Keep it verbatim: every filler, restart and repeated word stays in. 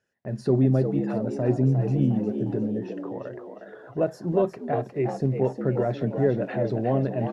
And so we might be tonicizing D with a diminished chord. Let's look at a simple progression here that has one and